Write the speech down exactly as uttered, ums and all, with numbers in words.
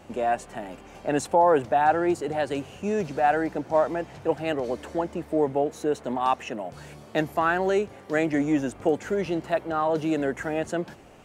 gas tank. And as far as batteries, it has a huge battery compartment. It'll handle a twenty-four volt system optional. And finally, Ranger uses Pultrusion technology in their transom.